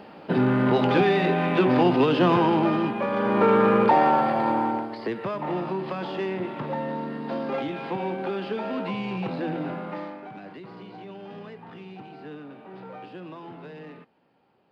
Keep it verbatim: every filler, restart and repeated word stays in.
Pour tuer de pauvres gens, c'est pas pour vous fâcher, il faut que je vous dise, ma décision est prise, je m'en vais.